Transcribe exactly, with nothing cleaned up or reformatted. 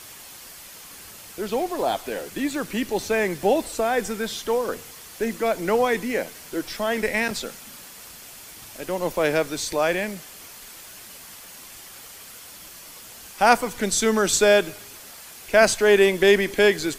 There's overlap there. These are people saying both sides of this story. They've got no idea. They're trying to answer. I don't know if I have this slide in. Half of consumers said castrating baby pigs is